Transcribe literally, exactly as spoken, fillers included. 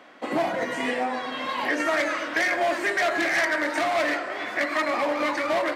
It's like they won't see me up here acting retarded in front of a whole bunch of women.